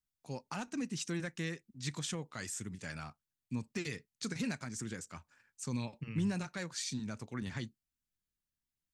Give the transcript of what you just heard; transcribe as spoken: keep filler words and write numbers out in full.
こう、改めて一人だけ自己紹介するみたいなのって、ちょっと変な感じするじゃないですか。その、うん、みんな仲良しなところに入っ